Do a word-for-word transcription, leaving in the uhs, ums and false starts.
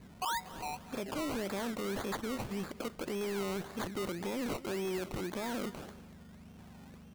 Я тоже радуюсь и слушаюсь, это именно Сбербанк, он меня пугает.